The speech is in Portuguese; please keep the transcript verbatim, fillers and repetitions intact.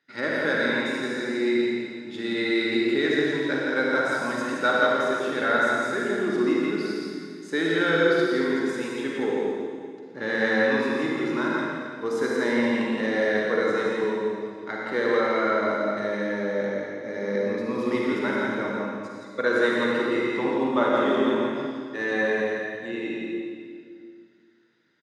referências e de riqueza de interpretações que dá para você tirar, assim, seja dos livros, seja dos filmes, assim, tipo, é, nos livros, né, você tem, é, por exemplo, aquela, é, é, nos, nos livros, né, então, por exemplo, aquele Tom Bombadil, né, é, e